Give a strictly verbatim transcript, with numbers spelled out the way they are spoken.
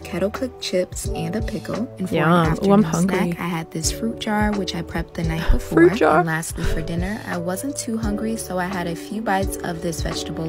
kettle cooked chips and a pickle. And for Yum. an afternoon Ooh, I'm hungry. snack, I had this fruit jar, which I prepped the night before. Fruit jar? And lastly, for dinner, I wasn't too hungry, so I had a few bites of this vegetable